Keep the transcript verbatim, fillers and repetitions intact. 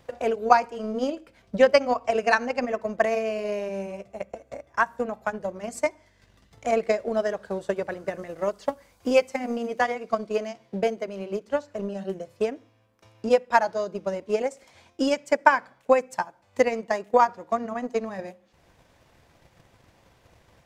el White in Milk. Yo tengo el grande que me lo compré hace unos cuantos meses, el que, uno de los que uso yo para limpiarme el rostro. Y este es mini talla que contiene veinte mililitros, el mío es el de cien y es para todo tipo de pieles. Y este pack cuesta treinta y cuatro con noventa y nueve.